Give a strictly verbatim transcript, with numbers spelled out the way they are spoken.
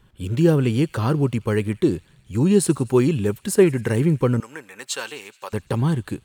இந்தியாவுலயே car ஓட்டி பழகிட்டு யுஎஸ்ஸுக்கு போயி லெஃப்ட் சைடு டிரைவிங் பண்ணனும்னு நெனச்சாலே பதட்டமா இருக்கு.